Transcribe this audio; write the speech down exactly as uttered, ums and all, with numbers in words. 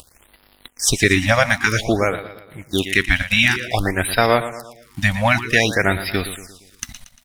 Se querellaban a cada jugada, y el que perdía amenazaba de muerte al ganancioso.